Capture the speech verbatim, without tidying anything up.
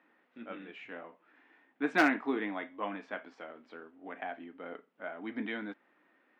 mm-hmm. of this show. That's not including like bonus episodes or what have you, but uh, we've been doing this